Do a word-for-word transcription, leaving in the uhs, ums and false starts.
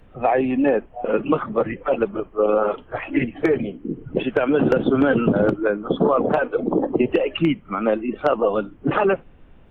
عينات المخبر يطالب بتحليل ثاني باش تعمل له سمان الاسبوع القادم لتاكيد معناها الاصابه والحاله